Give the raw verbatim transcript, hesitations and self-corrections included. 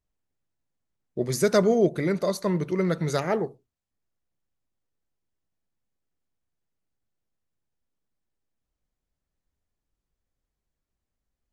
وبالذات ابوك اللي انت اصلا بتقول انك مزعله.